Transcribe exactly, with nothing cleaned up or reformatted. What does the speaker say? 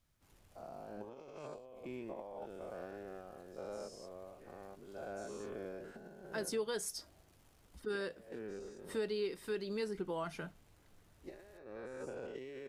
Als Jurist. Für, für die, für die Musical-Branche.